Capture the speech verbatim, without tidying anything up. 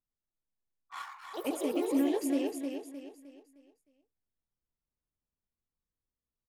¿En serio? No lo sé.